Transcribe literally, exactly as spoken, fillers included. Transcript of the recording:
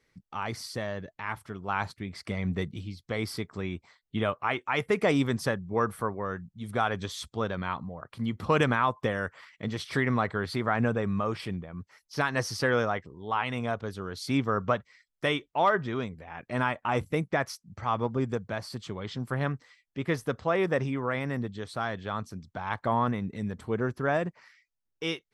I said after last week's game that he's basically, you know, I, I think I even said word for word, you've got to just split him out more. Can you put him out there and just treat him like a receiver? I know they motioned him. It's not necessarily like lining up as a receiver, but they are doing that. And I, I think that's probably the best situation for him, because the play that he ran into Josiah Johnson's back on in, in the Twitter thread, it